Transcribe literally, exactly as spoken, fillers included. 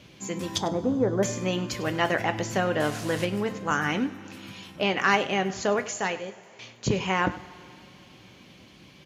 Cindy Kennedy. You're listening to another episode of Living with Lyme, and I am so excited to have